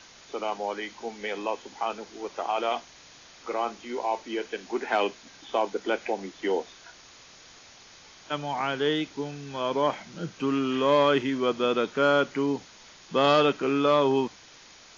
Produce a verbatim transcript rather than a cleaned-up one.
Assalamu alaikum. May Allah subhanahu wa ta'ala grant you afiyat and good health. Saab, the platform is yours. Assalamu alaikum wa rahmatullahi wa barakatuh. Barakallahu